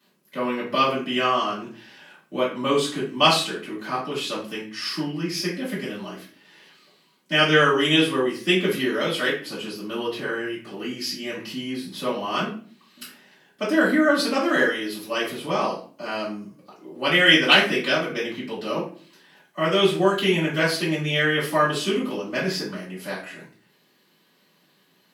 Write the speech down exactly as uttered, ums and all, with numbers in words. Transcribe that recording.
going above and beyond what most could muster to accomplish something truly significant in life. Now, there are arenas where we think of heroes, right, such as the military, police, E M Ts, and so on. But there are heroes in other areas of life as well. Um, one area that I think of, and many people don't, are those working and investing in the area of pharmaceutical and medicine manufacturing.